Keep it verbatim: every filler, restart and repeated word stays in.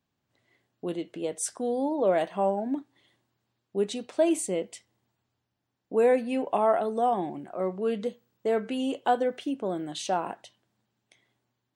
Would it be at school or at home? Would you place it where you are alone, or would there be other people in the shot?